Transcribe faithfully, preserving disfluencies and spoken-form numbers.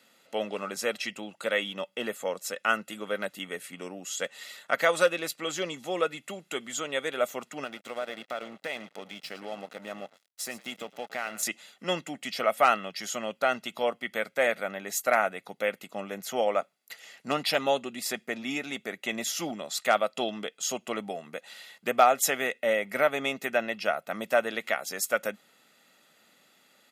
pongono l'esercito ucraino e le forze antigovernative filorusse. A causa delle esplosioni vola di tutto e bisogna avere la fortuna di trovare riparo in tempo, dice l'uomo che abbiamo sentito poc'anzi. Non tutti ce la fanno, ci sono tanti corpi per terra nelle strade coperti con lenzuola. Non c'è modo di seppellirli perché nessuno scava tombe sotto le bombe. Debaltseve è gravemente danneggiata, metà delle case è stata